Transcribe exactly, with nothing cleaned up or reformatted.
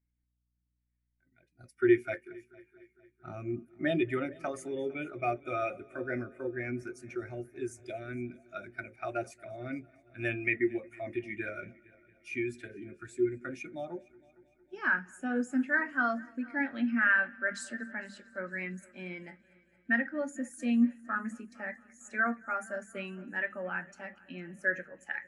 That's pretty effective. Um, Amanda, do you want to tell us a little bit about the, the program or programs that Centura Health is done, uh, kind of how that's gone, and then maybe what prompted you to choose to you know, pursue an apprenticeship model? Yeah, so Centura Health, we currently have registered apprenticeship programs in medical assisting, pharmacy tech, sterile processing, medical lab tech, and surgical tech.